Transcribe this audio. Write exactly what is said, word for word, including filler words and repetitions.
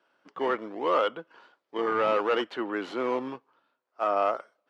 Gordon Wood, we're uh, ready to resume uh,